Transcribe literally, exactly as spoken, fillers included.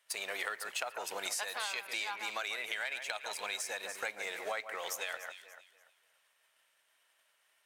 So, you know, you heard some chuckles when he said Shifty and D-Money. You didn't hear any chuckles when he said impregnated white girls there.